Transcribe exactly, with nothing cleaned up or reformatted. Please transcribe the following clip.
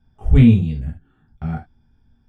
Queen, uh,